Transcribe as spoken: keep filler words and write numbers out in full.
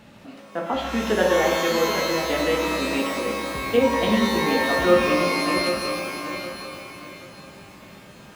The first feature that I liked about it is generating image create. Create any image, upload any image,